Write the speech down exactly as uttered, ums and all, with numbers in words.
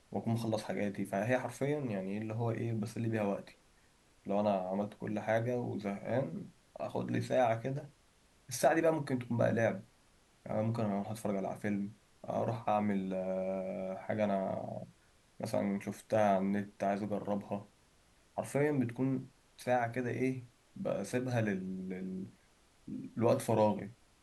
واكون مخلص حاجاتي. فهي حرفيا يعني اللي هو ايه بسلي بيها وقتي. لو انا عملت كل حاجة وزهقان اخد لي ساعة كده. الساعة دي بقى ممكن تكون بقى لعب، يعني ممكن اروح اتفرج على فيلم، اروح اعمل آه، حاجة انا مثلا شفتها على النت عايز اجربها. حرفيا بتكون ساعة كده ايه بسيبها لل... لل... لوقت فراغي.